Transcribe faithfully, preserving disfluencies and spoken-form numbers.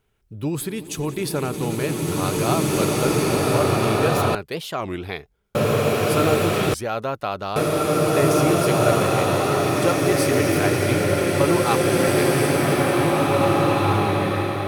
دوسری چھوٹی صنعتوں میں دھاگہ، برتن اور دیگر صنعتیں شامل ہیں۔ صنعتوں کی زیادہ تعداد تحصیل سے کر رہے ہیں جبکہ سیمنٹ فیکٹری بنو آخر میں ہے۔